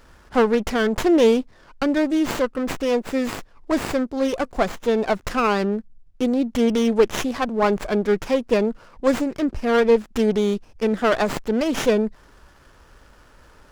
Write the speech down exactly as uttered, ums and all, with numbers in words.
Her return to me, under these circumstances, was simply a question of time. Any duty which she had once undertaken was an imperative duty in her estimation,